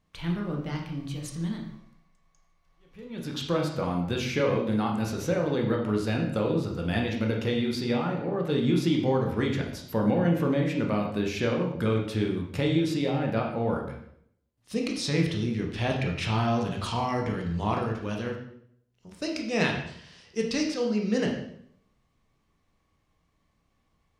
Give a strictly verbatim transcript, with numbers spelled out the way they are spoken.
Timber will be back in just a minute. The opinions expressed on this show do not necessarily represent those of the management of K U C I or the U C Board of Regents. For more information about this show, go to K U C I dot org. Think it's safe to leave your pet or child in a car during moderate weather? Well, think again. It takes only minutes.